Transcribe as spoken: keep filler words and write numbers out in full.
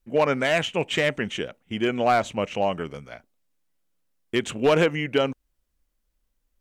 won a national championship. He didn't last much longer than that. It's what have you done